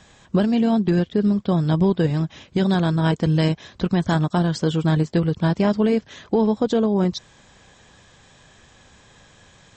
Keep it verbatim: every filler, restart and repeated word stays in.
bir milyon dört yüz ming tonna buğdaýyň ýygnalanyny aýtyldy. Türkmenistanyň garaşly jurnalist Döwletmurat Ýazylaýew owa hojalygy boýunça